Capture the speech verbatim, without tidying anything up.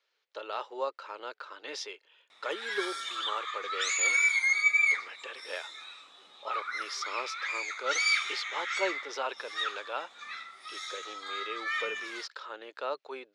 तला हुआ खाना खाने से कई लोग बीमार पड़ गए हैं तो मैं डर गया और अपनी सांस थामकर इस बात का इंतजार करने लगा कि कहीं मेरे ऊपर भी इस खाने का कोई